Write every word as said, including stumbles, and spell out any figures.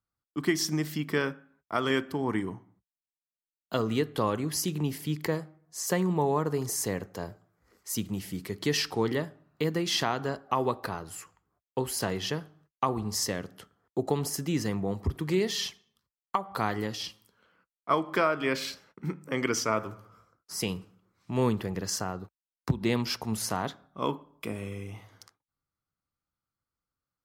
O que significa aleatório? Aleatório significa sem uma ordem certa. Significa que a escolha é deixada ao acaso, ou seja, ao incerto. Ou como se diz em bom português, ao calhas. Ao calhas. Engraçado. Sim, muito engraçado. Podemos começar? Ok.